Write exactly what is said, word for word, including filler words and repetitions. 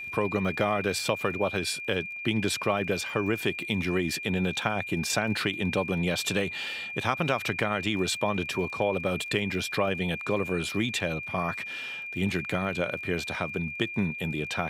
Programa Garda suffered what is uh, being described as horrific injuries in an attack in Santry in Dublin yesterday. It happened after Gardaí responded to a call about dangerous driving at Gulliver's Retail Park. The injured Garda appears to have been bitten in the attack.